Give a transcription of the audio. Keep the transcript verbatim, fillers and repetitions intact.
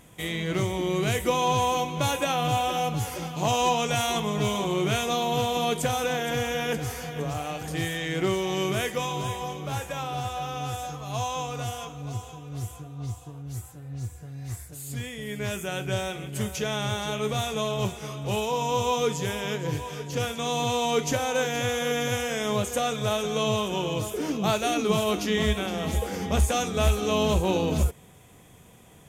رو بگم بدم حالم رو بلا چره وقتی رو بگم بدم حالم سینه زدن تو کربلا اوجه چناکره و صلی الله علی الباکین و صلی الله